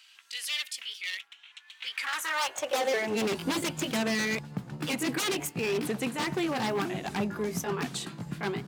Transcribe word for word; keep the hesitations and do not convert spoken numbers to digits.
deserve to be here. We commiserate together and we make music together. It's a great experience. It's exactly what I wanted. I grew so much from it.